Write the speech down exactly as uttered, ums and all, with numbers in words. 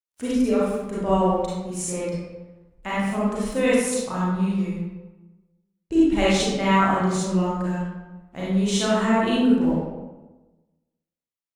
Filthy of the bold, he said, and from the first I knew you. Be patient now a little longer, and you shall have Ingeborg.